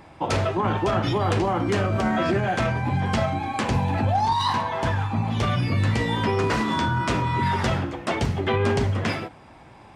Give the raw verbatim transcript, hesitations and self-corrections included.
Work, work, work, work, get up, guys, yeah.